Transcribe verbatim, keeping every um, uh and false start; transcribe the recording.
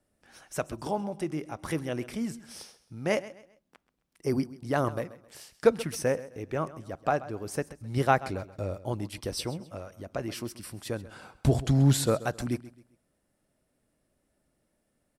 Ça peut grandement t'aider à prévenir les crises, mais, et oui, il y a un mais, comme tu le sais, eh bien, il n'y a pas de recette miracle euh, en éducation, euh, il n'y a pas des choses qui fonctionnent pour tous, à tous les